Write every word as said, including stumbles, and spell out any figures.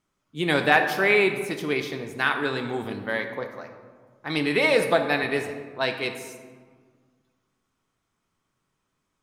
you know, that trade situation is not really moving very quickly. I mean, it is, but then it isn't. Like, it's